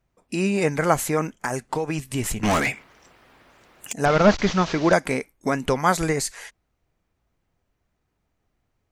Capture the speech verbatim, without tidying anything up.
y en relación al COVID diecinueve. La verdad es que es una figura que cuanto más lees